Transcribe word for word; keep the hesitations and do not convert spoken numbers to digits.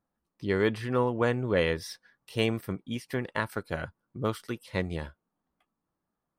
The original Wenwes came from eastern Africa, mostly Kenya.